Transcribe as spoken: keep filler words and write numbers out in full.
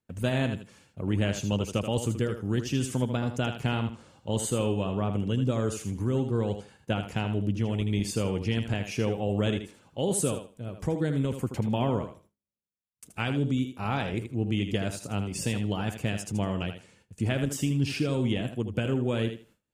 that and uh, rehash some other stuff. Also, Derek Riches from About dot com. Also, uh, Robin Lindars from Grill Girl dot com will be joining me. So, a jam-packed show already. Also, uh, programming note for tomorrow. I will be I will be a guest on the Sam Livecast tomorrow night. If you haven't seen the show yet, what better way